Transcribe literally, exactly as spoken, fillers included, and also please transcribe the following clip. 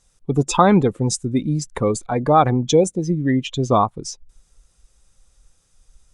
With a time difference to the East Coast, I got him just as he reached his office.